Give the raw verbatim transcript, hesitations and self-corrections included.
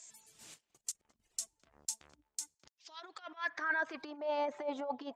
फारुखाबाद थाना सिटी में एसएचओ की